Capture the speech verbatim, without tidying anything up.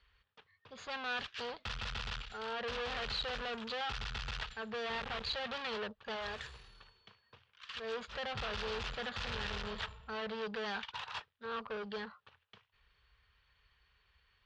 इसे मारते और ये हेडशॉट लग जा। अबे यार हेडशॉट ही नहीं लगता यार। तो इस तरफ आ गया, इस तरफ से मारेंगे और ये गया, नॉक हो गया।